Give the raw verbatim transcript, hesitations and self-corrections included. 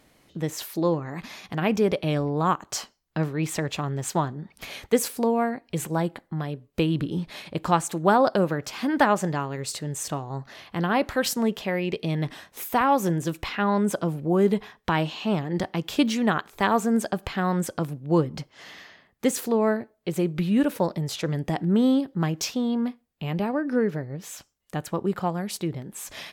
this floor, and I did a lot of research on this one. This floor is like my baby. It cost well over ten thousand dollars to install, and I personally carried in thousands of pounds of wood by hand. I kid you not, thousands of pounds of wood. This floor is a beautiful instrument that me, my team, and our groovers, that's what we call our students,